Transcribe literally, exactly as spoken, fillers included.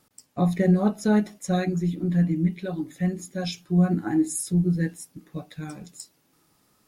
Auf der Nordseite zeigen sich unter dem mittleren Fenster Spuren eines zugesetzten Portals.